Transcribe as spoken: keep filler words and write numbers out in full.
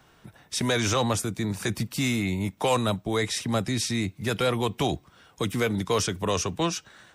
συμμεριζόμαστε την θετική εικόνα που έχει σχηματίσει για το έργο του ο κυβερνητικός εκπρόσωπος.